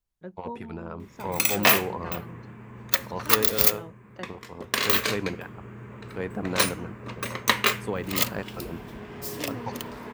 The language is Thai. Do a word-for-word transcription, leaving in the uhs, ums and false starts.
แล้วอ๋อก้มผิวน้ำอ๋อส่องก้มดูอ๋อดอ๋อเคยเออำเราแต่อ๋อเคยเคยเหมือนกันครับเคยดำน้ำแบบนั้นเออสวยดีใช่ตอนนั้นตอน